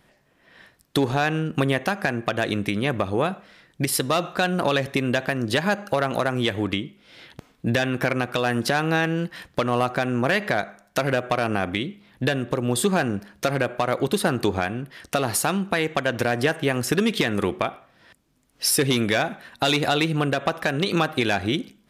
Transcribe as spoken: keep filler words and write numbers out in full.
Tuhan menyatakan pada intinya bahwa disebabkan oleh tindakan jahat orang-orang Yahudi dan karena kelancangan penolakan mereka terhadap para nabi dan permusuhan terhadap para utusan Tuhan telah sampai pada derajat yang sedemikian rupa, sehingga alih-alih mendapatkan nikmat ilahi,